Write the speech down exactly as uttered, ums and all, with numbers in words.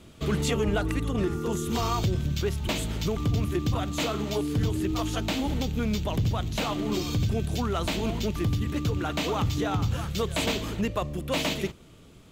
On le tire une latte, fait tourner le tosmar, on vous baisse tous, donc on ne fait pas de jaloux. Influencé par chaque tour, donc ne nous parle pas de charou. On contrôle la zone, on te fait flipper comme la Guardia. Notre son n'est pas pour toi si t'es